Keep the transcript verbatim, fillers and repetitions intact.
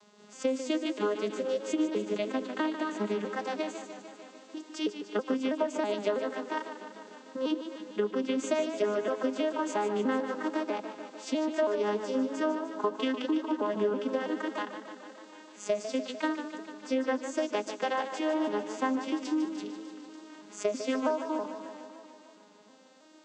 接種日当日にちいずれかに回答される方です。いち、ろくじゅうごさい以上の方。に、ろくじゅっさい以上ろくじゅうごさい未満の方で、心臓や腎臓、呼吸器にご病気がある方。接種期間、じゅうがつついたちからじゅうにがつさんじゅういちにち。接種方法。